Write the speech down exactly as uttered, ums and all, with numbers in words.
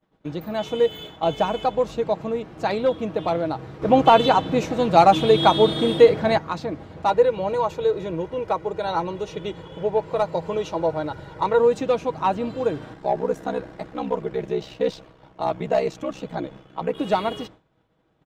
যেখানে আসলে যার কাপড় সে কখনোই চাইলেও কিনতে পারবে না, এবং তার যে আত্মীয় স্বজন যারা আসলে এই কাপড় কিনতে এখানে আসেন তাদের মনেও আসলে ওই যে নতুন কাপড় কেনার আনন্দ সেটি উপভোগ করা কখনোই সম্ভব হয় না। আমরা রয়েছি দর্শক আজিমপুরের কবরস্থানের এক নম্বর গেটের যে শেষ বিদায় স্টোর, সেখানে আমরা একটু জানার চেষ্টা